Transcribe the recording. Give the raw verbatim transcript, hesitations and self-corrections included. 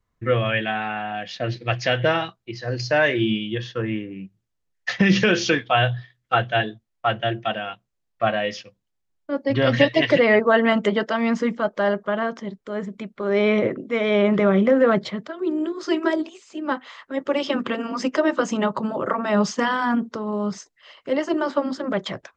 Probé la salsa bachata y salsa y yo soy, yo soy fa- fatal, fatal para, para eso. No te, Yo en, ge- yo te en ge- creo igualmente, yo también soy fatal para hacer todo ese tipo de, de, de bailes de bachata. Uy, no, soy malísima. A mí, por ejemplo, en música me fascinó como Romeo Santos. Él es el más famoso en bachata.